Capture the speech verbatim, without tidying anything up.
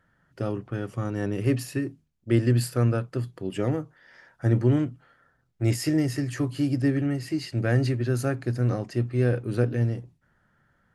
Avrupa'ya falan, yani hepsi belli bir standartta futbolcu ama hani bunun nesil nesil çok iyi gidebilmesi için bence biraz hakikaten altyapıya, özellikle hani